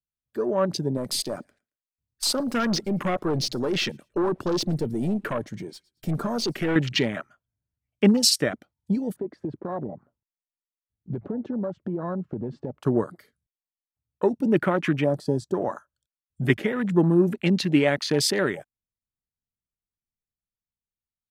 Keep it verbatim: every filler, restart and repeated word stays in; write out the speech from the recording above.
Go on to the next step. Sometimes improper installation or placement of the ink cartridges can cause a carriage jam. In this step, you will fix this problem. The printer must be on for this step to work. Open the cartridge access door. The carriage will move into the access area.